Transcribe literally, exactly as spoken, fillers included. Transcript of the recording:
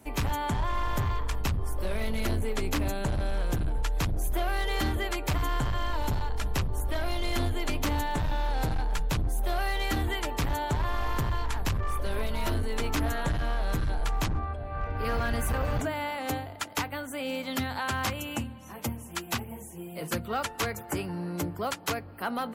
Stirring the Azivika, stirring the Azivika, stirring the Azivika, stirring the Azivika, stirring the Azivika. You want it so bad, I can see it in your eyes. I can see, I can see. It's a clockwork thing, clockwork, I'm a